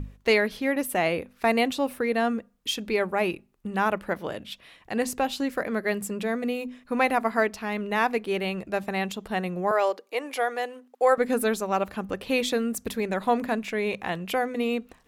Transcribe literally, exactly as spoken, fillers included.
They are here to say financial freedom should be a right, not a privilege, and especially for immigrants in Germany who might have a hard time navigating the financial planning world in German, or because there's a lot of complications between their home country and Germany,